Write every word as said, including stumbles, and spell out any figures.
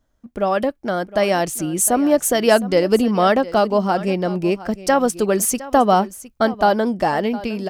ಪ್ರಾಡಕ್ಟ್‌ನ ತಯಾರ್ಸಿ ಸಮಯಕ್ ಸರ್ಯಾಗ್ ಡೆಲಿವರಿ ಮಾಡಕ್ಕಾಗೋ ಹಾಗೆ ನಮ್ಗೆ ಕಚ್ಚಾ ವಸ್ತುಗಳ್ ಸಿಗ್ತಾವ ಅಂತ ನಂಗ್ ಗ್ಯಾರಂಟಿ ಇಲ್ಲ.